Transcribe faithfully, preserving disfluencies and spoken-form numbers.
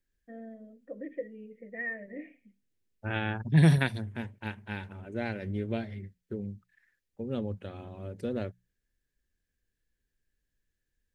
Ờ, cậu biết chuyện gì xảy ra rồi đấy. À, à, à, hóa ra là như vậy. Chung cũng là một trò rất là